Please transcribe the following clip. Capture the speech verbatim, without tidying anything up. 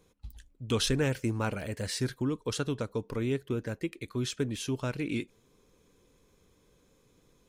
Dozena erdi marra eta zirkuluk osatutako proiektuetatik ekoizpen izugarri